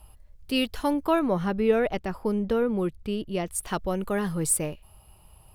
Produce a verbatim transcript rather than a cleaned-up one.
তীৰ্থংকৰ মহাবীৰৰ এটা সুন্দৰ মূৰ্তি ইয়াত স্থাপন কৰা হৈছে।